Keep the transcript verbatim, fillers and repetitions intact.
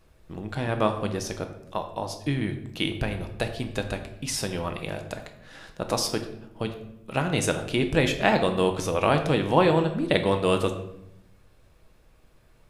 munkájában, hogy ezek a, a, az ő képein, a tekintetek iszonyúan éltek. Tehát az, hogy, hogy ránézel a képre, és elgondolkozol rajta, hogy vajon mire gondolt az